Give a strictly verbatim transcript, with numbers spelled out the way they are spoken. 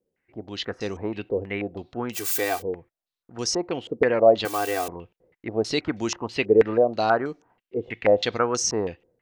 que busca ser o rei do torneio do Punho de Ferro. Você que é um super-herói de amarelo e você que busca um segredo lendário, este cast é pra você.